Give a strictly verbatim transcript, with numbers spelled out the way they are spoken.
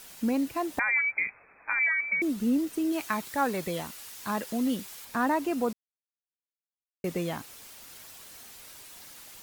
ᱢᱮᱱᱠᱷᱟᱱ ᱵᱷᱤᱢ ᱥᱤᱝ ᱮ ᱟᱴᱠᱟᱣ ᱞᱮᱫᱮᱭᱟ ᱟᱨ ᱩᱱᱤ ᱟᱲᱟᱜᱮ ᱵᱚᱫᱚᱞ ᱞᱮᱫᱮᱭᱟ ᱾